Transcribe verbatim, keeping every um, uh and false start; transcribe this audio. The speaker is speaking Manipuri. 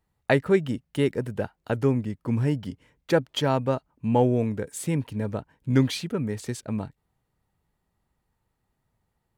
ꯑꯩꯈꯣꯏꯒꯤ ꯀꯦꯛ ꯑꯗꯨꯗ ꯑꯗꯣꯝꯒꯤ ꯀꯨꯝꯍꯩꯒꯤ ꯆꯞ ꯆꯥꯕ ꯃꯑꯣꯡꯗ ꯁꯦꯝꯈꯤꯅꯕ ꯅꯨꯡꯁꯤꯕ ꯃꯦꯁꯦꯖ ꯑꯃ